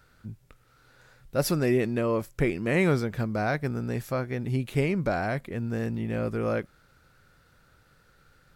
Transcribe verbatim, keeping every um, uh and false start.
That's when they didn't know if Peyton Manning was going to come back. And then they fucking, he came back. And then, you know, they're like,